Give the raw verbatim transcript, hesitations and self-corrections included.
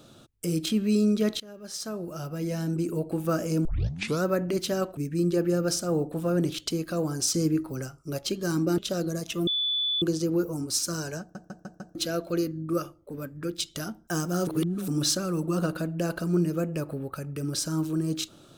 Ekibinja ky'abasawo abayambi okuva emu kyabadde kya ku bibinja by'abasawo okuvayo ne kiteeka wansi ebikola nga kigamba kyagala kyongezebwe omusaala kyakoleddwa ku baddokita abaavudde omusaala ogw'akakadde akamu ne badda ku bukadde musanvu n'ekitono.